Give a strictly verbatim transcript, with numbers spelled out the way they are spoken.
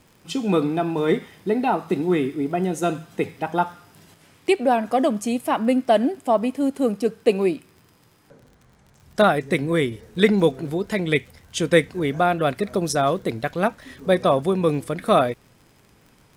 Chúc mừng năm mới, lãnh đạo Tỉnh ủy, Ủy ban Nhân dân tỉnh Đắk Lắk. Tiếp đoàn có đồng chí Phạm Minh Tấn, Phó Bí thư Thường trực Tỉnh ủy. Tại Tỉnh ủy, Linh mục Vũ Thanh Lịch, Chủ tịch Ủy ban Đoàn kết Công giáo tỉnh Đắk Lắk bày tỏ vui mừng phấn khởi